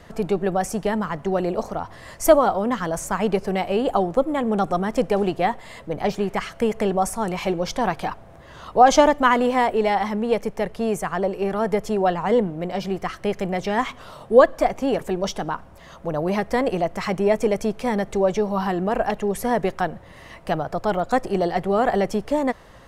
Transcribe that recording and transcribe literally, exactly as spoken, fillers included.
الدبلوماسية مع الدول الأخرى سواء على الصعيد الثنائي أو ضمن المنظمات الدولية من أجل تحقيق المصالح المشتركة. وأشارت معاليها إلى أهمية التركيز على الإرادة والعلم من أجل تحقيق النجاح والتأثير في المجتمع، منوهة إلى التحديات التي كانت تواجهها المرأة سابقا، كما تطرقت إلى الأدوار التي كانت